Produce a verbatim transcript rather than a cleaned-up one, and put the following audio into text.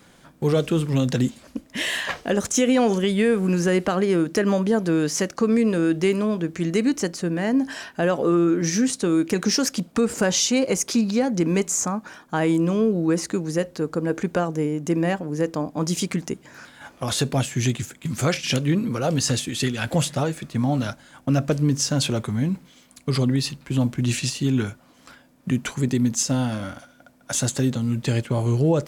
Bonjour à tous, bonjour Nathalie. Alors Thierry Andrieux, vous nous avez parlé euh, tellement bien de cette commune euh, d'Hénon depuis le début de cette semaine. Alors euh, juste euh, quelque chose qui peut fâcher, est-ce qu'il y a des médecins à Hénon ou est-ce que vous êtes, comme la plupart des, des maires, vous êtes en, en difficulté ? Alors c'est pas un sujet qui, qui me fâche déjà d'une, voilà, mais c'est, c'est un constat, effectivement, on n'a on n'a pas de médecins sur la commune. Aujourd'hui c'est de plus en plus difficile de trouver des médecins euh, à s'installer dans nos territoires ruraux, à,